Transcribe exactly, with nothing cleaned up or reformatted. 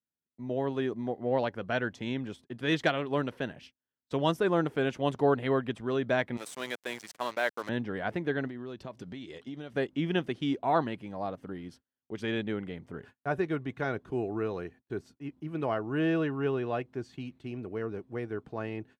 morely, more, more like the better team. Just it, they just got to learn to finish. So once they learn to finish, once Gordon Hayward gets really back into the swing of things, he's coming back from injury. I think they're going to be really tough to beat, even if they, even if the Heat are making a lot of threes, which they didn't do in Game Three. I think it would be kind of cool, really, to even though I really, really like this Heat team, the way the way they're playing,